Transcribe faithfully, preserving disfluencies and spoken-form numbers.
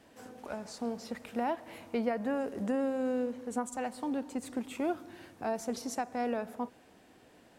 sont circulaires. Et il y a deux, deux installations, deux petites sculptures. Euh, celle-ci s'appelle